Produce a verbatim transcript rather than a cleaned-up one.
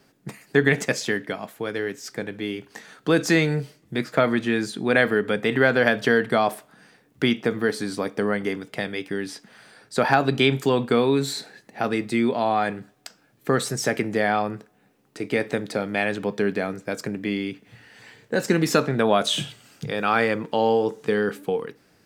they're going to test Jared Goff, whether it's going to be blitzing, mixed coverages, whatever. But they'd rather have Jared Goff beat them versus like the run game with Cam Akers. So how the game flow goes, how they do on first and second down to get them to manageable third downs, that's going to be that's going to be something to watch. And I am all there for it.